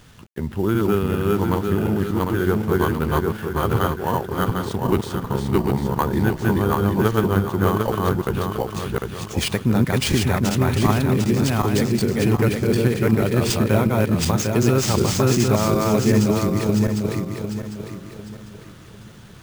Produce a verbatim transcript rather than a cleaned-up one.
Impulse, Informationen, Geschmackswerte, Vergangenheit, Vergangenheit, zurückzukommen, um mal innezuhalten oder vielleicht sogar aufzubrechen. Sie stecken dann ganz viel Herzblut rein in dieses Projekt Gelsenkirche, Irmgard, Östenberger. Was ist es, was Sie da motivieren?